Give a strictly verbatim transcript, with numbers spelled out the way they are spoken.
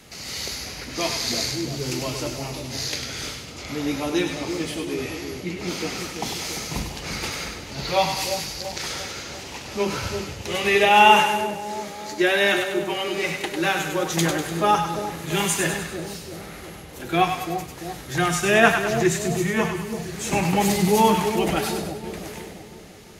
Donc, vous allez voir ça pour l'instant. Mais les gradés, vous pouvez sur des hip-hop. D'accord? Donc, on est là. Je galère que pendant que là, je vois que je n'y arrive pas. J'insère. D'accord? J'insère, je déstructure, changement de niveau, je repasse.